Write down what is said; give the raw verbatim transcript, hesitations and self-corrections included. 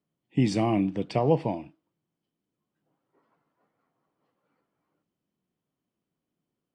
He's on the telephone.